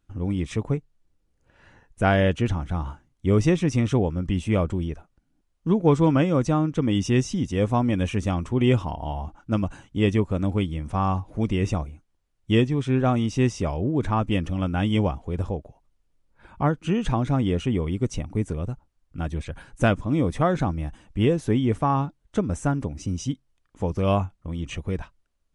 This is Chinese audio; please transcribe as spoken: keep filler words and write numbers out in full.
容易吃亏。在职场上，有些事情是我们必须要注意的。如果说没有将这么一些细节方面的事项处理好，那么也就可能会引发蝴蝶效应，也就是让一些小误差变成了难以挽回的后果。而职场上也是有一个潜规则的，那就是在朋友圈上面别随意发这么三种信息，否则容易吃亏的。